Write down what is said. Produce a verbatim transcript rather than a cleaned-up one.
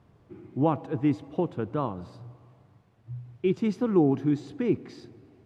what this potter does. It is the Lord who speaks.